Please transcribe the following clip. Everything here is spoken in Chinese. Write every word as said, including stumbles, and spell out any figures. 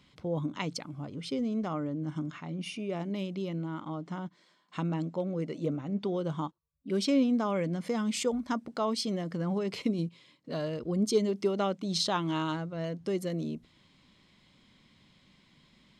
坡很爱讲话，有些领导人很含蓄啊内敛啊，哦，他还蛮恭维的也蛮多的哈。有些领导人呢非常凶，他不高兴呢可能会给你呃文件就丢到地上啊，呃对着你